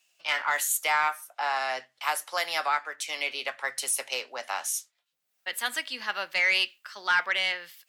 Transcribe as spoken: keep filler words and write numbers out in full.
and our staff uh, has plenty of opportunity to participate with us. But it sounds like you have a very collaborative